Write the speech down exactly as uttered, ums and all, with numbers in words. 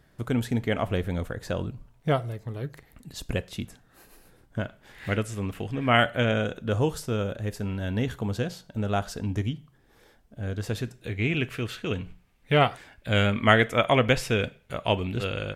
We kunnen misschien een keer een aflevering over Excel doen. Ja, lijkt me leuk. De spreadsheet. Ja, maar dat is dan de volgende. Maar uh, de hoogste heeft een uh, negen komma zes en de laagste een drie. Uh, dus daar zit redelijk veel verschil in. Ja. Uh, maar het uh, allerbeste uh, album, dus uh,